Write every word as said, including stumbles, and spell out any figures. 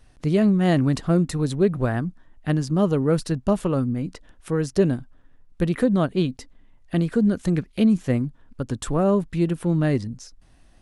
The young man went home to his wigwam, and his mother roasted buffalo meat for his dinner, but he could not eat, and he could not think of anything but the twelve beautiful maidens.